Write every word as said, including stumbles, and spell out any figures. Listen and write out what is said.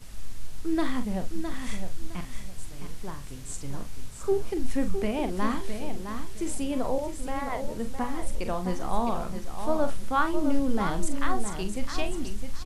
Madam, madam, effortlessly flapping still. Who can forbear laughing to see an old man with a basket on his arm, full of fine new lamps, asking to change